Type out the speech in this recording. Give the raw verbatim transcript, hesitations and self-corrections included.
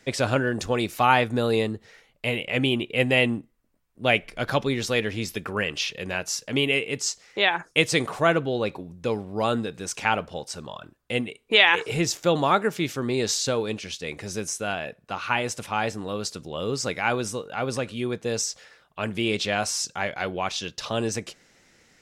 makes one hundred twenty-five million dollars. And I mean, and then like a couple years later, he's the Grinch. And that's, I mean, it, it's, yeah, it's incredible. Like the run that this catapults him on. And yeah, his filmography for me is so interesting because it's the, the highest of highs and lowest of lows. Like I was, I was like you with this on V H S. I, I watched it a ton as a kid.